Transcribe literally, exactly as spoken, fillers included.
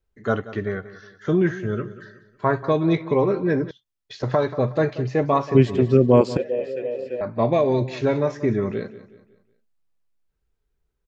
garip geliyor. Şunu düşünüyorum. Fight Club'ın ilk kuralı nedir? İşte Fight Club'tan kimseye bahsetmeyeceksin. Uyuşturucu bahset. Ya baba o kişiler nasıl geliyor oraya?